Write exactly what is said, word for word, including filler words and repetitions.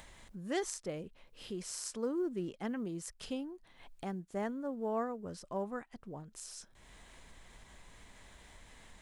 This day he slew the enemy's king, and then the war was over at once.